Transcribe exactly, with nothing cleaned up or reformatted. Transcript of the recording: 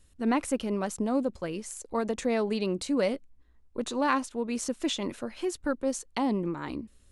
The Mexican must know the place, or the trail leading to it, which last will be sufficient for his purpose and mine.